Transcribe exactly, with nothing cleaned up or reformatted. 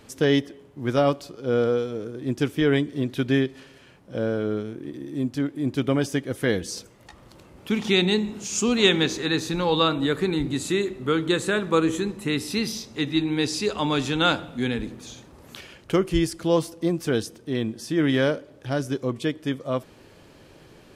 state without uh, interfering into the uh, into into domestic affairs. Türkiye'nin Suriye meselesine olan yakın ilgisi bölgesel barışın tesis edilmesi amacına yöneliktir. Turkey's close interest in Syria has the objective of